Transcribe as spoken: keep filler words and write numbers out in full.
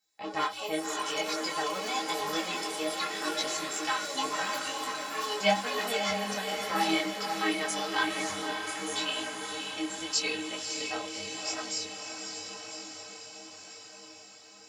about his his development and living to give to consciousness dot org. Definitely depends on Brian to find out more about his coaching institute that he's developing himself.